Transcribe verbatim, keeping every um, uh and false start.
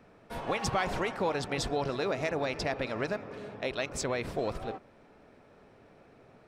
Wins by three quarters, Miss Waterloo. Ahead away, Tapping a Rhythm. Eight lengths away, fourth. Flip.